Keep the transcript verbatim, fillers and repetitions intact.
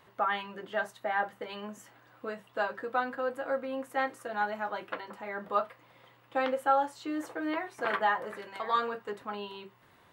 buying the JustFab things with the coupon codes that were being sent, so now they have like an entire book trying to sell us shoes from there, so that is in there, along with the twenty